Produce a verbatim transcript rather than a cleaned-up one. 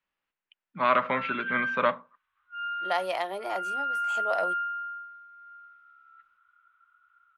ما أعرفهمش الاتنين الصراحة. لأ هي أغاني قديمة بس حلوة أوي.